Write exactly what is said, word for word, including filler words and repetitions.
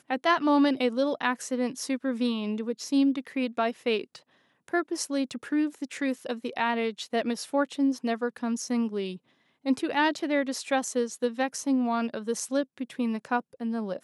At that moment, a little accident supervened which seemed decreed by fate, purposely to prove the truth of the adage that misfortunes never come singly, and to add to their distresses the vexing one of the slip between the cup and the lip.